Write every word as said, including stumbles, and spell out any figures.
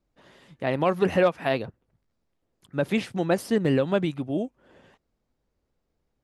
يعني مارفل حلوه في حاجه، مفيش ممثل من اللي هما بيجيبوه